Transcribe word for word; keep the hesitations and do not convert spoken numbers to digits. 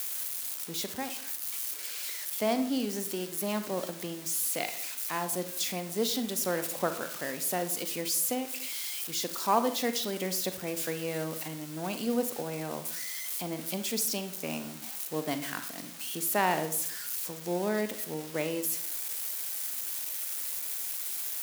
we should pray. Then he uses the example of being sick as a transition to sort of corporate prayer. He says, if you're sick, you should call the church leaders to pray for you and anoint you with oil, and an interesting thing will then happen. He says, the Lord will raise